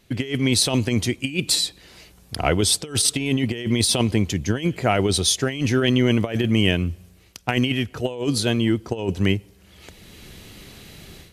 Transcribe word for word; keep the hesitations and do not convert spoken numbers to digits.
You gave me something to eat. I was thirsty, and you gave me something to drink. I was a stranger, and you invited me in. I needed clothes, and you clothed me.